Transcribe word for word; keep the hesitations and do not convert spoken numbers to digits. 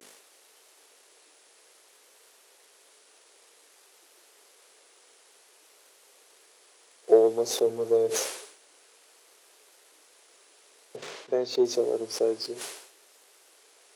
Olmazsa olmaz, evet. Ben şey çalarım sadece.